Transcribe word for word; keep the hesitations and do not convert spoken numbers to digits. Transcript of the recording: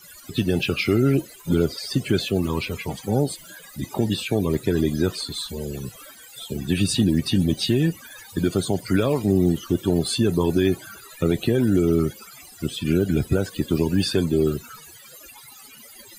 quotidien de chercheuse, de la situation de la recherche en France, des conditions dans lesquelles elle exerce son, son difficile et utile métier. Et de façon plus large, nous souhaitons aussi aborder avec elle le, le sujet de la place qui est aujourd'hui celle de